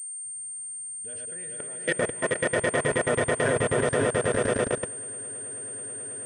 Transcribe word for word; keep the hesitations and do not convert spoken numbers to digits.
Després de la seva